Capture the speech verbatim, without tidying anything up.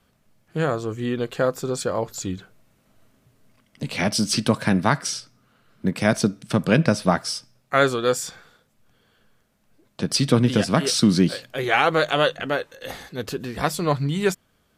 Ja, so wie eine Kerze das ja auch zieht. Eine Kerze zieht doch kein Wachs. Eine Kerze verbrennt das Wachs. Also das... Der zieht doch nicht ja, das Wachs ja, zu sich. Ja, aber, aber, aber natürlich hast du noch nie das